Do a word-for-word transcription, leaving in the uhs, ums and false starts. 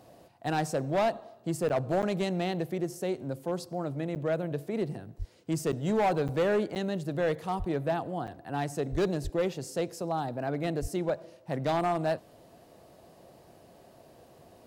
And I said, what? He said, a born-again man defeated Satan, the firstborn of many brethren defeated him. He said, you are the very image, the very copy of that one. And I said, goodness gracious sakes alive. And I began to see what had gone on in that